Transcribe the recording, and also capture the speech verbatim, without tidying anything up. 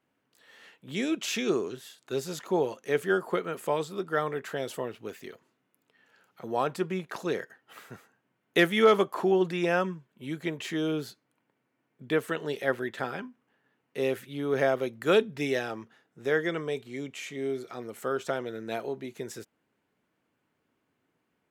You choose, this is cool, if your equipment falls to the ground or transforms with you. I want to be clear. If you have a cool D M, you can choose differently every time. If you have a good D M, they're going to make you choose on the first time, and then that will be consistent.